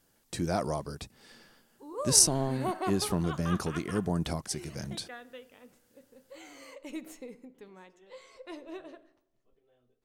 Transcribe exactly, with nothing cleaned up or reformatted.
to that, Robert. Ooh. This song is from a band called the Airborne Toxic Event. I can't, I can't. It's too much.